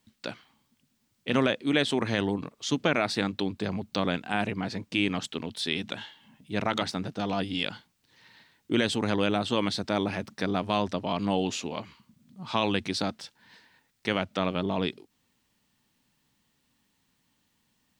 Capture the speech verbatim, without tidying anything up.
En ole yleisurheilun superasiantuntija, mutta olen äärimmäisen kiinnostunut siitä ja rakastan tätä lajia. Yleisurheilu elää Suomessa tällä hetkellä valtavaa nousua. Hallikisat kevät-talvella oli